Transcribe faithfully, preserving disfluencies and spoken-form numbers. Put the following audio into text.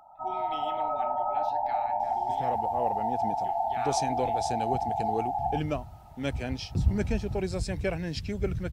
พรุ่งนี้มันวันหยุดราชการนะรู้فيها أربعمية متر الدوسي ندور أربع سنوات ما كان والو الماء ما كانش ما كانش اوتوريزاسيون كي رحنا نشكيو قال لك